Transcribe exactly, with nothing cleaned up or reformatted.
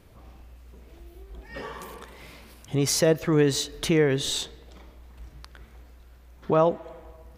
And he said through his tears, "Well,